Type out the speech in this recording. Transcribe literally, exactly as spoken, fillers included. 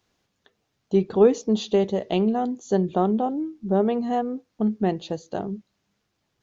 Die größten Städte Englands sind London, Birmingham und Manchester.